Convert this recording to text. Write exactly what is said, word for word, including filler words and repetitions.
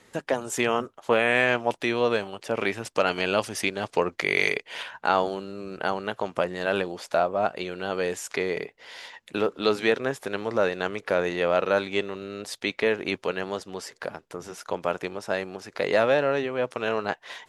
Esta canción fue motivo de muchas risas para mí en la oficina porque a un, a una compañera le gustaba y una vez que lo- los viernes tenemos la dinámica de llevar a alguien un speaker y ponemos música. Entonces compartimos ahí música y a ver, ahora yo voy a poner una.